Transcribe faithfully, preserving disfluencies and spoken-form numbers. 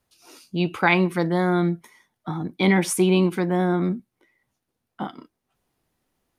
you praying for them, um, interceding for them, um,